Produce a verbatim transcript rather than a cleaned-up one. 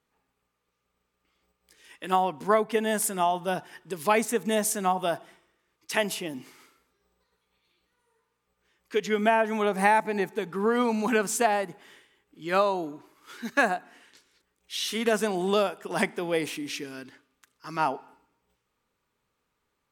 And all the brokenness and all the divisiveness and all the tension. Could you imagine what would have happened if the groom would have said, yo, she doesn't look like the way she should. I'm out.